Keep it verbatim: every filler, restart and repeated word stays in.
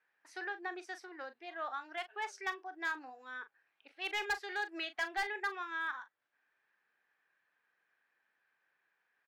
sulod nami sa sulod, pero ang request lang pod namo nga if ever masulod mi, tanggalon ang mga